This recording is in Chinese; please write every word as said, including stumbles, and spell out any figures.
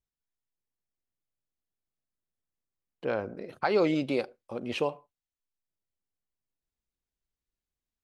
对，还有一点，哦，你说。